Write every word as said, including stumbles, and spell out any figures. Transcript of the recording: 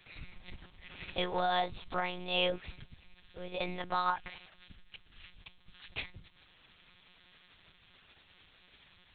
It was brand new. It was in the box.